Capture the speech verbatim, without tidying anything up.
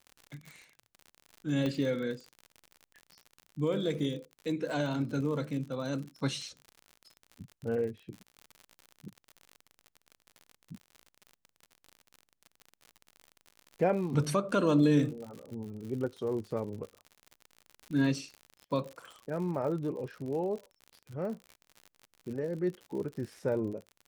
ماشي يا باشا. بقول لك ايه، انت آه انت دورك انت بقى، يلا خش. ماشي. كم بتفكر ولا ايه؟ لا، لا، نجيب لك سؤال صعب بقى. ماشي، فكر. كم عدد الأشواط ها في لعبة كرة السلة؟